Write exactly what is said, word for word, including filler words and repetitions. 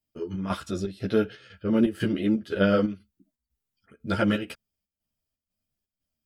macht. Also ich hätte, wenn man den Film eben ähm, nach Amerika